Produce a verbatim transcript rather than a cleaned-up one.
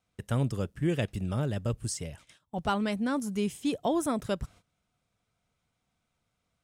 étendre plus rapidement la bas poussière. On parle maintenant du défi Ose entreprendre.